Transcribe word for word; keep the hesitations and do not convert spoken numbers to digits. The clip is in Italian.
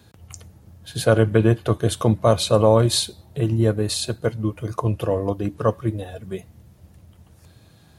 Si sarebbe detto che scomparsa Lois egli avesse perduto il controllo dei propri nervi.